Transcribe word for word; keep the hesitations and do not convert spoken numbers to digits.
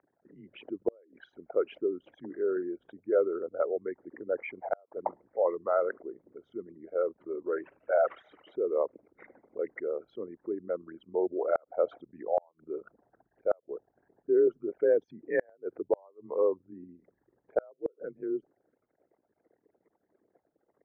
each device and touch those two areas together, and that will make the connection happen automatically, assuming you have the right apps set up. Like uh, Sony Play Memories mobile app has to be on the tablet. There's the fancy N at the bottom of the tablet, and here's